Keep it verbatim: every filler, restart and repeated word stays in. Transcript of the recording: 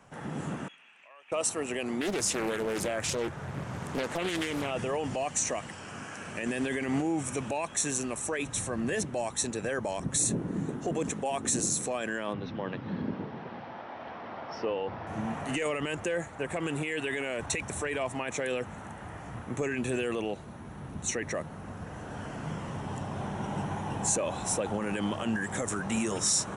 Our customers are going to meet us here right away, actually. They're coming in uh, their own box truck. And then they're going to move the boxes and the freight from this box into their box. A whole bunch of boxes flying around this morning. So, you get what I meant there? They're coming here, they're going to take the freight off my trailer and put it into their little straight truck. So, it's like one of them undercover deals.